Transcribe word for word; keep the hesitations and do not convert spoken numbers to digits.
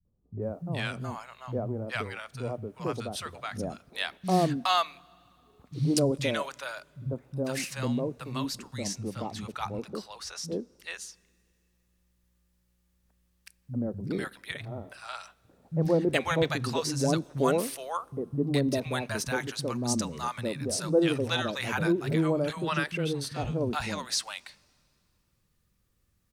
Yeah. Oh, yeah. No, I don't know. Yeah, I'm gonna have, yeah, to, I'm gonna have to. We'll have to, we'll circle, have to back circle back to that. Yeah. Yeah. Um, um, do you know what, do the, you know what the the film, the, film, the most, the most recent films who have gotten the closest is? is? American Beauty. American Beauty. Ah. Uh, and what I mean by, I mean by closest is it one four? It didn't win, it didn't win Best Actress, but was still nominated. So, yeah, so literally, literally had, had a, like, who, who won Actress instead of uh, Hillary Swank.